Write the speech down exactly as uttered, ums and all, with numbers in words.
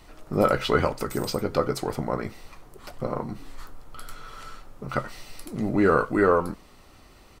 And that actually helped. That gave us like a ducat's worth of money. Um, okay. We are, we are